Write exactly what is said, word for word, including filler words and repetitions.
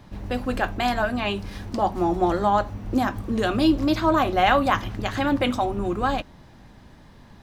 ไปคุยกับแม่แล้วยังไงบอกหมอหมอรอเนี่ยเหลือไม่ไม่เท่าไหร่แล้วอยากอยากให้มันเป็นของหนูด้วย